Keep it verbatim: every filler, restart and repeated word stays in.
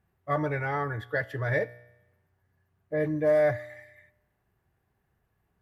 umming and ahhing and scratching my head. And uh,